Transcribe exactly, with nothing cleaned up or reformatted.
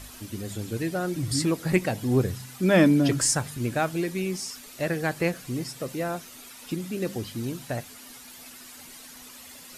εκείνες οντότητες ήταν mm-hmm. ψιλοκαρικατούρες. Ναι, ναι. Και ξαφνικά βλέπεις έργα τέχνης τα οποία εκείνη την εποχή τα